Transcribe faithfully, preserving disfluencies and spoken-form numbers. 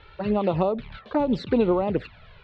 Bang on the hub. Go ahead and spin it around.